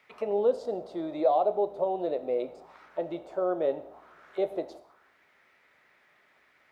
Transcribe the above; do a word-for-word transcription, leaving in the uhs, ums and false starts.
I can listen to the audible tone that it makes and determine if it's